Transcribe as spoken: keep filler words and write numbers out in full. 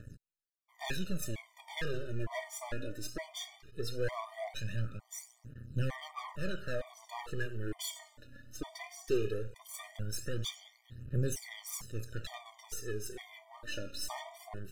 As you can see, here on the right side of the spreadsheet is where all action happens. Now, edit that document merge script, so it takes data in the spreadsheet. In this case, this pretend this is a workshop sign-up form